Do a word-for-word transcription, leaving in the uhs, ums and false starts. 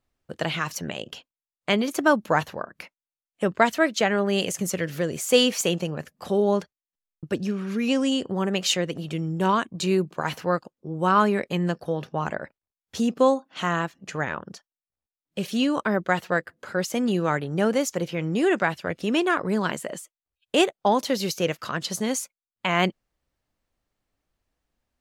that I have to make. And it's about breath work. You know, breath work generally is considered really safe, same thing with cold, but you really want to make sure that you do not do breath work while you're in the cold water. People have drowned. If you are a breathwork person, you already know this, but if you're new to breathwork, you may not realize this. It alters your state of consciousness and